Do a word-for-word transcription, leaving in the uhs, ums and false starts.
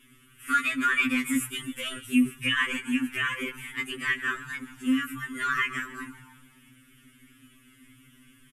On it, on it, that's a sting thing. You've got it, you've got it. I think I got one. You have one? No, I got one.